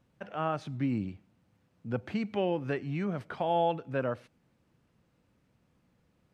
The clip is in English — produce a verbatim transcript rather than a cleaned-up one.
Let us be the people that you have called that are